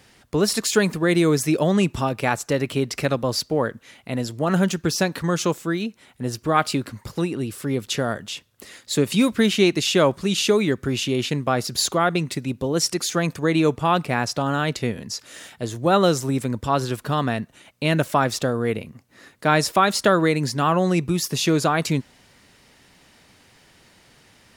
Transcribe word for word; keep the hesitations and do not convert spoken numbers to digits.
Ballistic Strength Radio is the only podcast dedicated to kettlebell sport and is one hundred percent commercial free and is brought to you completely free of charge. So if you appreciate the show, please show your appreciation by subscribing to the Ballistic Strength Radio podcast on iTunes, as well as leaving a positive comment and a five-star rating. Guys, five-star ratings not only boost the show's iTunes